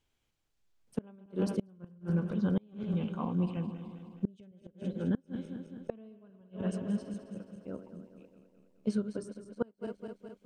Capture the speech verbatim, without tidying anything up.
Solamente lo estoy nombrando a una persona y al fin y al cabo migran millones de personas, pero de igual manera se me hace súper feo como que eso pues puede, puede, puede, puede